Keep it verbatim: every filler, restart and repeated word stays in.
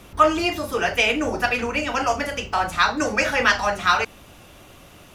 ก็รีบสุดๆแล้วเจ๊หนูจะไปรู้ได้ไงว่ารถมันจะติดตอนเช้าหนูไม่เคยมาตอนเช้าเลย